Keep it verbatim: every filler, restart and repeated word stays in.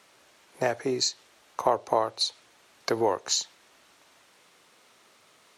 Nappies, car parts, the works.